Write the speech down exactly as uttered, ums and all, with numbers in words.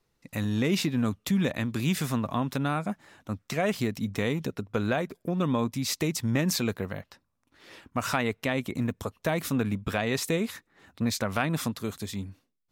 En lees je de notulen en brieven van de ambtenaren, dan krijg je het idee dat het beleid onder Moti steeds menselijker werd. Maar ga je kijken in de praktijk van de Libreiensteeg, dan is daar weinig van terug te zien.